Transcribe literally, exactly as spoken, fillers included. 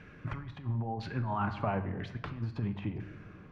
three Super Bowls in the last five years, the Kansas City Chiefs.